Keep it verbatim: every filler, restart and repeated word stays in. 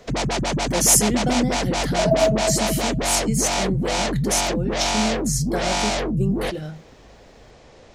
Das silberne Altarkruzifix ist ein Werk des Goldschmieds David Winkler.